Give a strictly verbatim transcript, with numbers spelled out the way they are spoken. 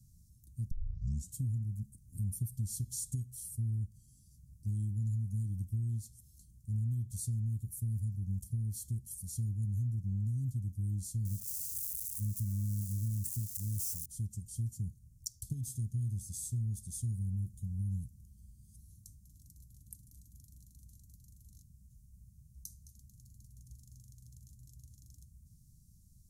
It's two hundred fifty-six steps for the one hundred eighty degrees, and I need to say make it five hundred twelve steps for say one hundred ninety degrees, so that I can uh, arrange fat wash, et cetera, et cetera. Speed step eight is the slowest the servo mate can run at.